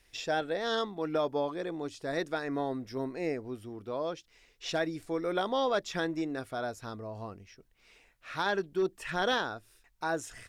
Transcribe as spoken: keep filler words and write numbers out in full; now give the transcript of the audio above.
شرعه هم ملا باقر مجتهد و امام جمعه حضور داشت، شریف العلماء و چندین نفر از همراهانشون. هر دو طرف از